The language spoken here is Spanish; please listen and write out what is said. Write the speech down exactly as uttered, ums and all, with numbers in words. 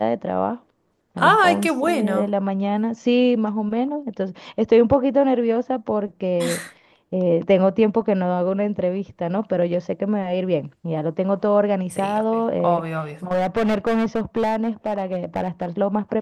de trabajo a las ¡Ay, qué once de bueno! la mañana, sí, más o menos. Entonces, estoy un poquito nerviosa porque eh, tengo tiempo que no hago una entrevista, ¿no? Pero yo sé que me va a ir bien. Ya lo tengo todo Sí, obvio, organizado. eh, obvio, obvio. Me voy a poner con esos planes para que, para estar lo más preparada